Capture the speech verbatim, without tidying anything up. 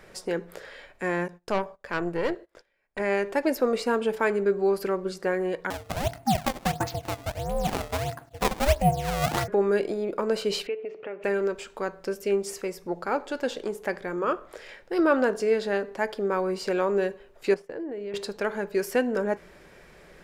właśnie to Candy. Tak więc pomyślałam, że fajnie by było zrobić dla niej albumy i one się świetnie sprawdzają na przykład do zdjęć z Facebooka czy też Instagrama. No i mam nadzieję, że taki mały zielony, wiosenny, jeszcze trochę wiosenno-letni